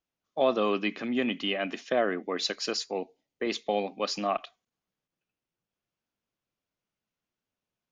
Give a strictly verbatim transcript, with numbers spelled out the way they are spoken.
Although the community and the ferry were successful, baseball was not.